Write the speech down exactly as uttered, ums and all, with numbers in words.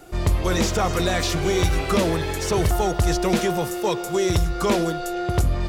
When they stop and ask you where you going, so focused, don't give a fuck where you going.